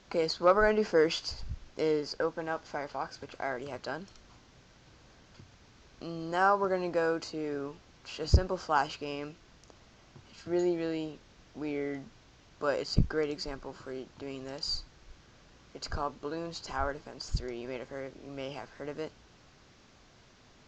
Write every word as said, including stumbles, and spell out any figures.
Okay, so what we're going to do first is open up Firefox, which I already have done. Now we're going to go to a simple Flash game. It's really, really weird, but it's a great example for doing this. It's called Bloons Tower Defense three. You may have heard, you may have heard of it.